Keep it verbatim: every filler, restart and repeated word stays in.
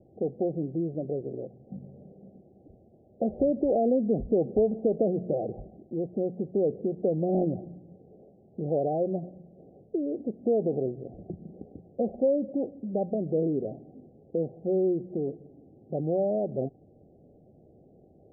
que o povo indígena brasileiro. É feito, além do seu povo, do seu território. E o senhor citou aqui o tamanho de Roraima e de todo o Brasil. É feito da bandeira, é feito da moeda.